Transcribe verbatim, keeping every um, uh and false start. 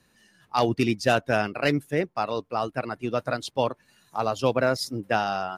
ha utilitzat Renfe per al pla alternatiu de transport a les obres de,